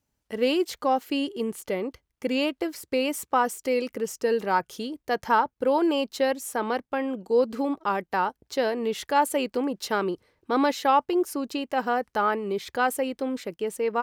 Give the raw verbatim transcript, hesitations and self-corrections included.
Rage coffee instant, creative space pastel crystal राखी तथा pro nature Samarpan गोधूम आट्टा च निष्कासयितुम् इच्छामि, मम शाप्पिङ्ग् सूचीतः तान् निष्कासयितुं शक्यसे वा?